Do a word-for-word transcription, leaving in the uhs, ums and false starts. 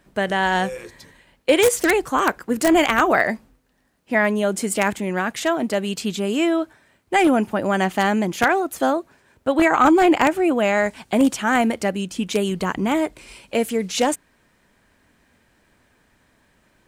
But uh, it is three o'clock. We've done an hour here on Yield Tuesday Afternoon Rock Show on W T J U, ninety-one point one F M in Charlottesville. But we are online everywhere, anytime at W T J U dot net. If you're just